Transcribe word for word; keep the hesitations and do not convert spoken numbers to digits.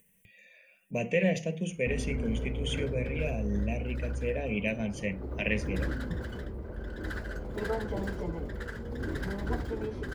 Batera estatus berezi konstituzio berria aldarrikatzera iragan zen, harrez gero.